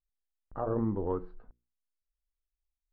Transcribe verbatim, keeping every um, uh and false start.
Armbrust.